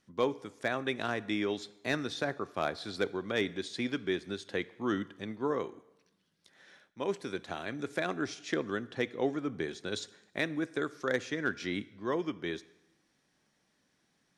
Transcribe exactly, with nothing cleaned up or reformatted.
both the founding ideals and the sacrifices that were made to see the business take root and grow. Most of the time, the founders' children take over the business and with their fresh energy grow the business